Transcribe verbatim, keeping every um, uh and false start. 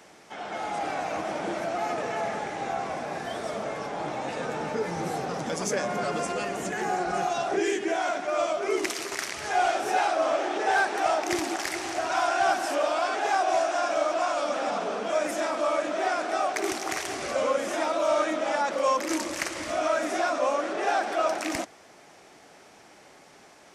Eso sì, il bianco blu, siamo il bianco blu, adesso andiamo da Roma, noi siamo il bianco blu, noi siamo il bianco blu, noi siamo il bianco blu.